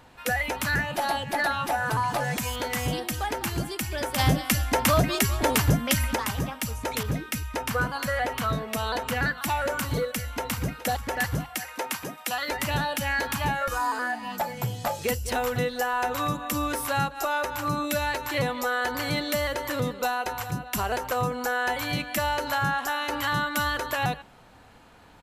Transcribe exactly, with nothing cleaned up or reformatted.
गे छौड़ी लाऊ कुसा पपुआ के मानी ले तू बात हर तो नाई कला हंगामा तक